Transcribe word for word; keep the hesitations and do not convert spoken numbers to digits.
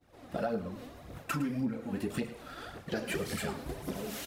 Voilà, tous les moules ont été pris. Et là, tu vas plus faire.